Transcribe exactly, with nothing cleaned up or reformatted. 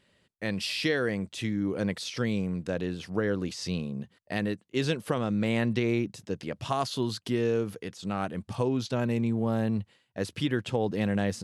and sharing to an extreme that is rarely seen. And it isn't from a mandate that the apostles give. It's not imposed on anyone. As Peter told Ananias